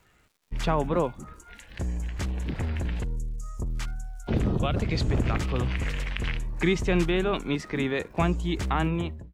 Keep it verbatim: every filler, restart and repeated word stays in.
Ciao bro. Guardate che spettacolo. Cristian Belo mi scrive: quanti anni